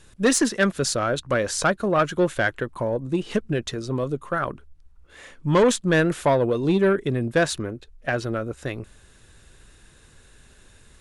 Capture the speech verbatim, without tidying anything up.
This is emphasized by a psychological factor called the hypnotism of the crowd. Most men follow a leader in investment as another thing.